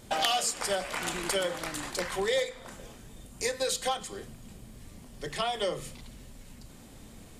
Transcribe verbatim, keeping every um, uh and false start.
us to, to, to create in this country the kind of